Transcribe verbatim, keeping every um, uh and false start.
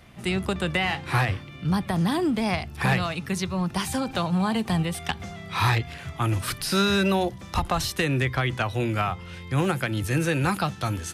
ということで、はい、またなんでこの育児本を出そうと思われたんですか？はい、あの普通のパパ視点で書いた本が世の中に全然なかったんです